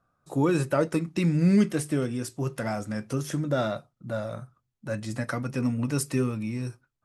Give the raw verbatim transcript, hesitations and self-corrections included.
coisas e tal, então tem muitas teorias por trás, né? Todo filme da, da, da Disney acaba tendo muitas teorias.